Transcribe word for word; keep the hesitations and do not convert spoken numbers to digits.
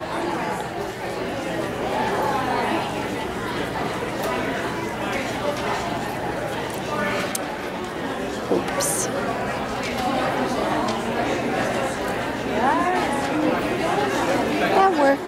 Oops. That worked.